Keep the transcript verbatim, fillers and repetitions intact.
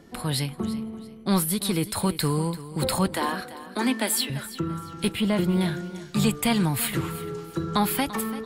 Projet. On se dit qu'il est trop tôt ou trop tard, on n'est pas sûr. Et puis l'avenir, il est tellement flou. En fait,